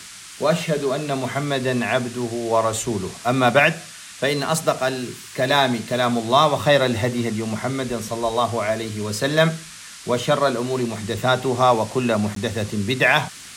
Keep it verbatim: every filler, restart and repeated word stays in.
وأشهد أن محمدا عبده ورسوله. أما بعد، فإن أصدق الكلام كلام الله، وخير الهدي هدي محمد صلى الله عليه وسلم، وشر الأمور محدثاتها، وكل محدثة بدعة،